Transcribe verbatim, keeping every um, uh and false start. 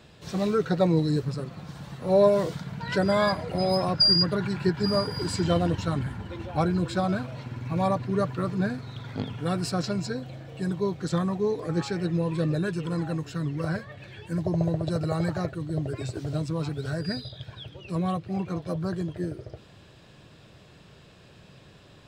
समझ लो ख़त्म हो गई है फसल, और चना और आपकी मटर की खेती में इससे ज़्यादा नुकसान है, भारी नुकसान है। हमारा पूरा प्रयत्न है राज्य शासन से कि इनको किसानों को अधिक से अधिक मुआवजा मिले, जितना इनका नुकसान हुआ है इनको मुआवजा दिलाने का, क्योंकि हम विधानसभा से विधायक हैं, तो हमारा पूर्ण कर्तव्य है कि इनके